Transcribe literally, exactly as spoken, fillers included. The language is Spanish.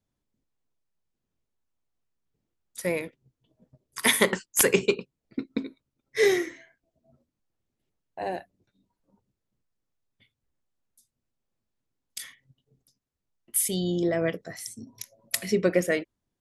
Sí, sí. Ah, sí, la verdad, sí. Sí, porque soy.